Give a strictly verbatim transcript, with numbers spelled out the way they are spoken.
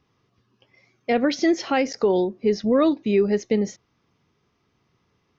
Ever since high school, his worldview has been